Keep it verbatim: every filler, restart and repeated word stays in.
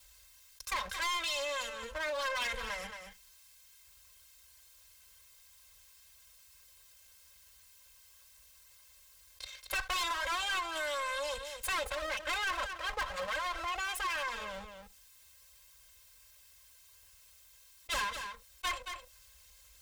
สองข้างนี้เองกลัวอะไรทำไมจะไปรู้ได้ยังไงใส่ตรงไหนก็หมดก็บอกเลยว่าไม่ได้ใส่เดี๋ยว